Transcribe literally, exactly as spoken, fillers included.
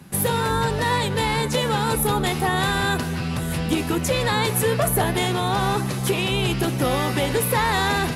そんなイメージを染めたぎこちない翼でもきっと飛べるさ。